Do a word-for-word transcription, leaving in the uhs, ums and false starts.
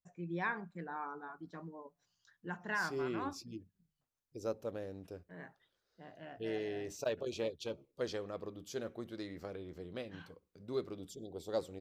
scrivi anche la, la, diciamo, la trama, Sì, no? sì, esattamente. Eh, eh, eh, E eh. sai, poi c'è c'è- poi c'è una produzione a cui tu devi fare riferimento, due produzioni, in questo caso